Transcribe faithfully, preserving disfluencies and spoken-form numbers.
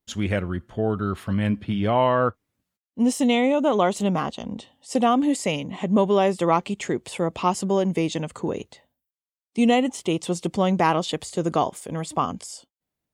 We had a reporter from N P R. In the scenario that Larson imagined, Saddam Hussein had mobilized Iraqi troops for a possible invasion of Kuwait. The United States was deploying battleships to the Gulf in response.